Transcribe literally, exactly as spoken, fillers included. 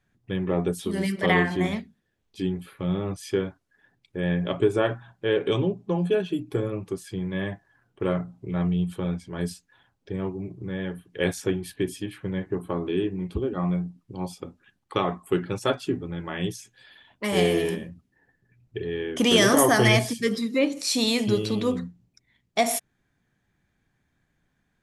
lembrar dessas histórias Lembrar, de, né? de infância. É, apesar, é, eu não, não viajei tanto assim, né, pra, na minha infância, mas tem algum, né, essa em específico, né, que eu falei, muito legal, né? Nossa, claro, foi cansativo, né, mas É, é, foi legal criança, né? conhecer. Tudo é divertido, tudo Sim, é